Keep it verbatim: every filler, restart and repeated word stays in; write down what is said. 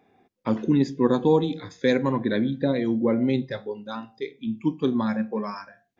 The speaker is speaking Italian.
Alcuni esploratori affermano che la vita è ugualmente abbondante in tutto il mare polare.